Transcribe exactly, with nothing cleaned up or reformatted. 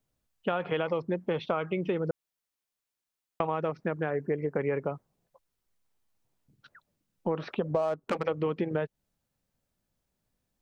क्या खेला था उसने स्टार्टिंग से ही, मतलब कमा था उसने अपने आईपीएल के करियर का। और उसके बाद तो मतलब दो तीन मैच।